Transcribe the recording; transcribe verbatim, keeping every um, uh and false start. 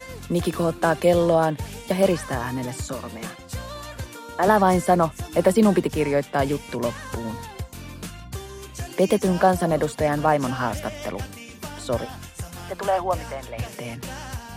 Nikki kohottaa kelloaan ja heristää hänelle sormea. Älä vain sano, että sinun piti kirjoittaa juttu loppuun. Petetyn kansanedustajan vaimon haastattelu. Sori. Se tulee huomiseen lehteen.